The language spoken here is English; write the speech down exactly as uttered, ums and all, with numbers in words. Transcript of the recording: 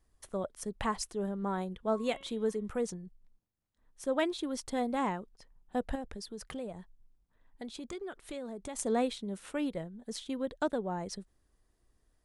thoughts had passed through her mind while yet she was in prison. So when she was turned out, her purpose was clear, and she did not feel her desolation of freedom as she would otherwise have.